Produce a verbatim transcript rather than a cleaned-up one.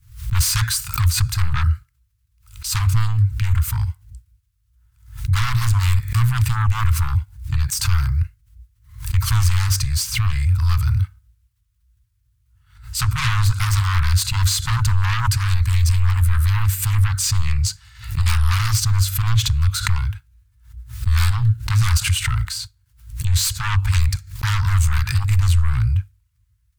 the sixth of September. Something beautiful. God has made everything beautiful in its time. Ecclesiastes three eleven. Suppose, as an artist, you have spent a long time painting one of your very favorite scenes, and at last it is finished and looks good. Then, disaster strikes. You spill paint all over it, and it is ruined.